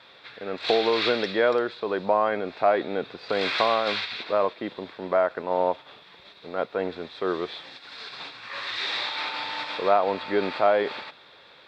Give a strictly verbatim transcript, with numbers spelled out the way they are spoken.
and then pull those in together so they bind and tighten at the same time. That'll keep them from backing off, and that thing's in service. So that one's good and tight.